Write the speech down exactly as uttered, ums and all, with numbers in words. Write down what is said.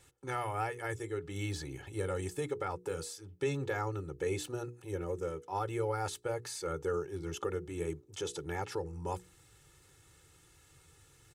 No, I, I think it would be easy. You know, you think about this, being down in the basement, you know, the audio aspects, uh, there there's going to be a just a natural muff